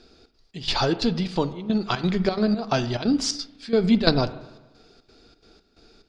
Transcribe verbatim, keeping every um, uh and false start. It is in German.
Ich halte die von Ihnen eingegangene Allianz für widerwärtig.